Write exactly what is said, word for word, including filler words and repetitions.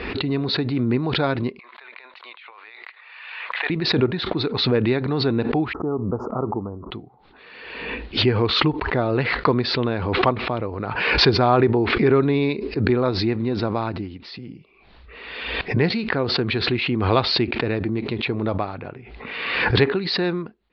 Proti němu sedí mimořádně inteligentní člověk, který by se do diskuze o své diagnoze nepouštěl bez argumentů. Jeho slupka lehkomyslného fanfarona se zálibou v ironii byla zjevně zavádějící. Neříkal jsem, že slyším hlasy, které by mě k něčemu nabádaly. Řekl jsem,